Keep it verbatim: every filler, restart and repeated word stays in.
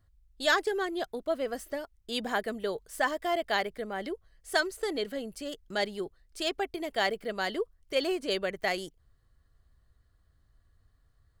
యాజమాన్య ఉపవ్యవస్థ ఈ భాగంలో సహకార కార్యక్రమాలు సంస్థ నిర్వహించే మరియు చేపట్టిన కార్యక్రమాలు తెలియజేయబడతాయి.